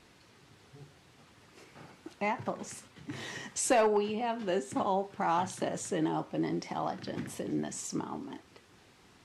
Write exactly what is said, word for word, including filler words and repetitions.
apples. So we have this whole process in open intelligence in this moment.